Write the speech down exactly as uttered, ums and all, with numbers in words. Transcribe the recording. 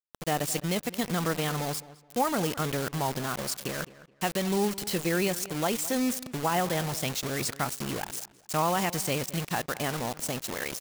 that a significant number of animals formerly under Maldonado's care have been moved to various licensed wild animal sanctuaries across the U S So all I have to say is thank God for animal sanctuaries.